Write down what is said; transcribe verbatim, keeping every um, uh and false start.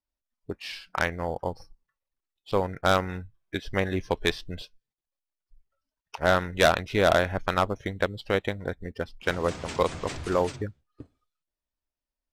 which I know of. So um, it's mainly for pistons. Um, yeah, and here I have another thing demonstrating. Let me just generate some ghost blocks below here.